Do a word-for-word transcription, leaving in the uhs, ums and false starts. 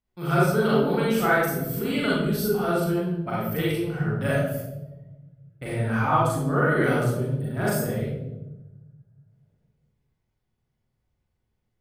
Husband, a woman tried to flee an abusive husband by faking her death. And how to murder your husband, an essay.